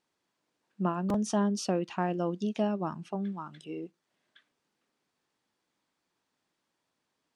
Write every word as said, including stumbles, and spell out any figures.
馬鞍山瑞泰路依家橫風橫雨